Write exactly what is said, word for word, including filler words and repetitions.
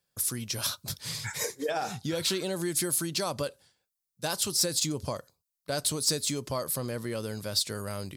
a free job. Yeah. You actually interviewed for a free job, but that's what sets you apart. That's what sets you apart from every other investor around